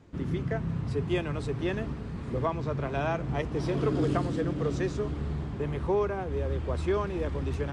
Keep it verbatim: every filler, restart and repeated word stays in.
Se tiene o no se tiene, los vamos a trasladar a este centro porque estamos en un proceso de mejora, de adecuación y de acondicionamiento.